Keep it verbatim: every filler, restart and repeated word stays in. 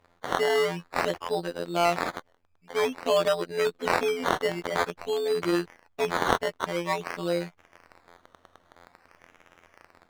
Um, I called it at last. I thought I would make the same mistake as the commander and expect a rifler.